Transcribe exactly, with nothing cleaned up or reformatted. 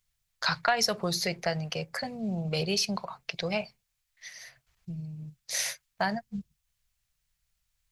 가까이서 볼 수 있다는 게 큰 메리트인 것 같기도 해. 음, 나는